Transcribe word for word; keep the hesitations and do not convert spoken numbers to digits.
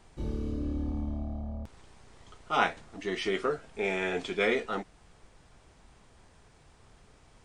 Hi, I'm Jay Schaefer, and today I'm